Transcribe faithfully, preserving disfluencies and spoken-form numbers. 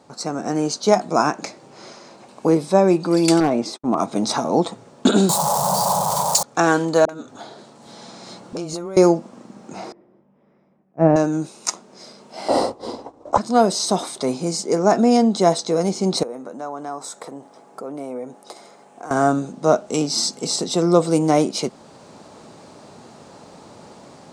And he's jet black with very green eyes, from what I've been told. And um, he's a real, um, I don't know, a softie. He's, he'll let me and Jess do anything to him, but no one else can go near him. Um, but he's, he's such a lovely nature.